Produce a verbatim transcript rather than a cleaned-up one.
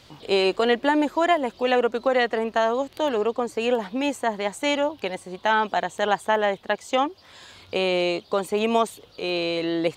Eh, con el plan Mejoras, la Escuela Agropecuaria de treinta de agosto logró conseguir las mesas de acero que necesitaban para hacer la sala de extracción. Eh, conseguimos el